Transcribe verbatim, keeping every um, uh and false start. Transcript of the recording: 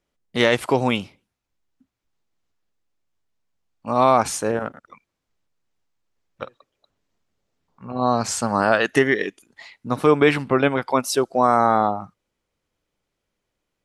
E aí ficou ruim. Nossa, é- nossa, mano. É, Teve, não foi o mesmo problema que aconteceu com a.